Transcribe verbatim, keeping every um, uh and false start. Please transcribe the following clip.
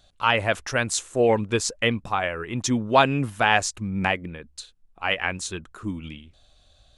I have transformed this empire into one vast magnet, I answered coolly.